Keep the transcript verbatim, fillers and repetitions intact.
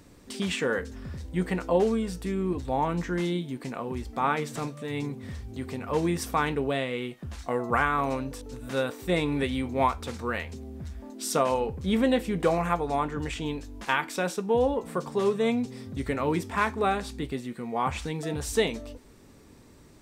t-shirt. You can always do laundry, you can always buy something, you can always find a way around the thing that you want to bring. So even if you don't have a laundry machine accessible for clothing, you can always pack less because you can wash things in a sink.